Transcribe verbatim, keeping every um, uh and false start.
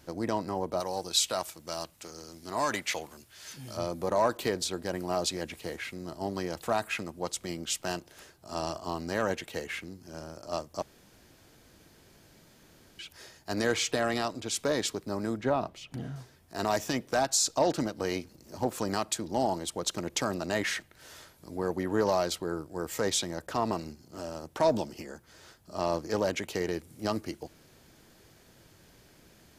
We don't know about all this stuff about uh, minority children, mm-hmm. uh, but our kids are getting lousy education. Only a fraction of what's being spent uh, on their education. Uh, uh, and they're staring out into space with no new jobs. Yeah. And I think that's ultimately, hopefully not too long, is what's going to turn the nation, where we realize we're, we're facing a common uh, problem here of ill-educated young people.